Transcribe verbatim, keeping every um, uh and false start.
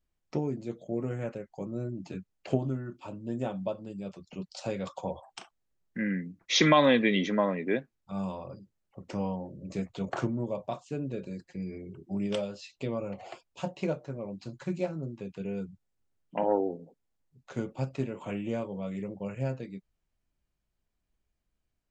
또 이제 고려해야 될 거는 이제 돈을 받느냐 안 받느냐도 좀 차이가 커. 음, 십만 원이든 이십만 원이든. 어, 보통 이제 좀 근무가 빡센 데들, 그 우리가 쉽게 말하는 파티 같은 걸 엄청 크게 하는 데들은 어우, 그 파티를 관리하고 막 이런 걸 해야 되기